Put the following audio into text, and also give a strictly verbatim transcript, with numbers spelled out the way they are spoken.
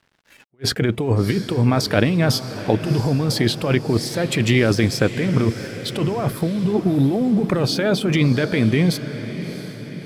O escritor Vítor Mascarenhas, autor do romance histórico Sete Dias em Setembro, estudou a fundo o longo processo de independência